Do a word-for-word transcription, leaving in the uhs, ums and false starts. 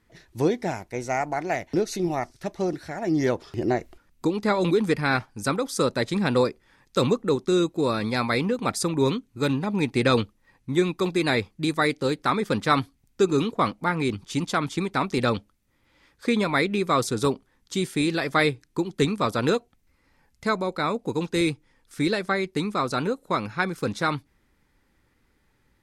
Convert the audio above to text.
với cả cái giá bán lẻ nước sinh hoạt thấp hơn khá là nhiều hiện nay. Cũng theo ông Nguyễn Việt Hà, Giám đốc Sở Tài chính Hà Nội, tổng mức đầu tư của nhà máy nước mặt sông Đuống gần năm nghìn tỷ đồng, nhưng công ty này đi vay tới tám mươi phần trăm, tương ứng khoảng ba nghìn chín trăm chín mươi tám tỷ đồng. Khi nhà máy đi vào sử dụng, chi phí lãi vay cũng tính vào giá nước. Theo báo cáo của công ty, phí lãi vay tính vào giá nước khoảng hai mươi phần trăm.